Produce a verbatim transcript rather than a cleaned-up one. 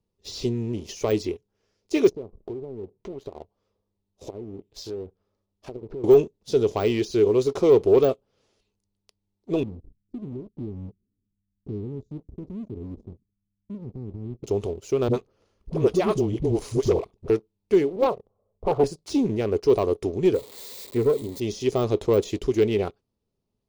心力衰竭。这个时候国际上有不少怀疑是哈萨克特工，甚至怀疑是俄罗斯克格勃的弄的，这个有点俄罗斯推翻者的意思。总统虽然他们家族一部分腐朽了，而对外他还是尽量的做到了独立的，比如说引进西方和土耳其突厥力量，